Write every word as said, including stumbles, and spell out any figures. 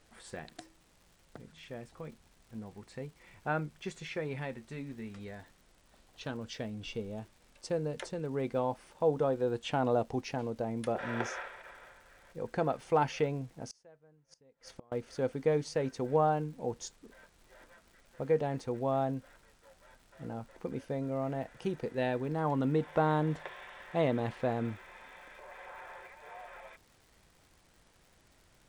offset, which uh, is quite a novelty. Um, just to show you how to do the uh, channel change here, turn the turn the rig off, hold either the channel up or channel down buttons. It'll come up flashing as seven, six, five. So if we go say to one, or t I'll go down to one, and I'll put my finger on it, keep it there. We're now on the mid band, A M F M.